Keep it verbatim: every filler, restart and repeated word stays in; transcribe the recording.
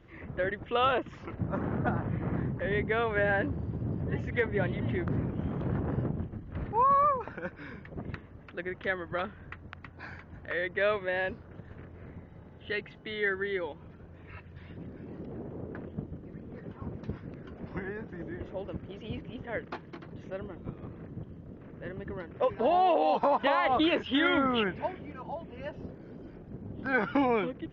thirty plus. There you go, man. This is gonna be on YouTube. Woo! Look at the camera, bro. There you go, man. Shakespeare real. Where is he, dude? Just hold him. He's, he's, he's tired. Just let him run. Let him make a run. Oh, oh, oh Dad, he is huge. Dude. Oh, you know all this? Dude.